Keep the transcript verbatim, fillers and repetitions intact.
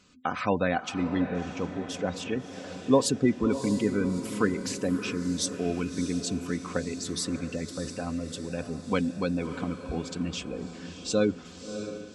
how they actually rebuild a job board strategy. Lots of people have been given free extensions or will have been given some free credits or C V database downloads or whatever when, when they were kind of paused initially. So